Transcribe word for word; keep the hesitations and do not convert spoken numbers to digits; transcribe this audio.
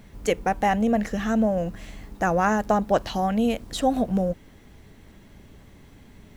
เจ็บแป๊บๆนี่มันคือห้าโมงแต่ว่าตอนปวดท้องนี่ช่วงหกโมง